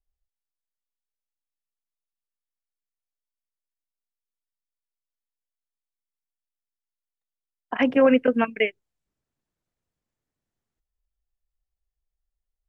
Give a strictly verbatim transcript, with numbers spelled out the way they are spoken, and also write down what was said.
Ay, qué bonitos nombres.